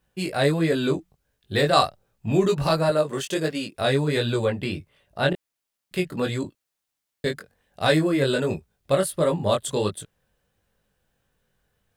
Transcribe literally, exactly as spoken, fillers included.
ఐఓఎల్లు లేదా మూడు భాగాల వృష్ఠగతి ఐఓఎల్లు వంటి అనేక మరియు ఐఓఎల్లను పరస్పరం మార్చుకోవచ్చు.